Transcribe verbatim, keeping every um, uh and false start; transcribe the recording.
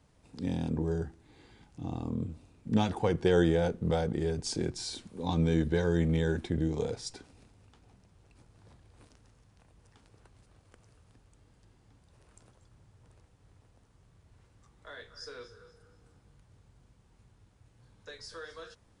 and we're um, not quite there yet, but it's, it's on the very near to-do list. All right, so thanks very much.